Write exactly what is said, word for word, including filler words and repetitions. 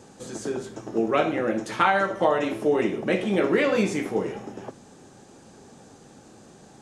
will run your entire party for you, making it real easy for you.